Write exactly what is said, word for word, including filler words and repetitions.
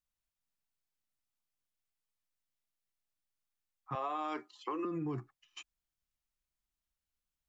아, 저는 뭐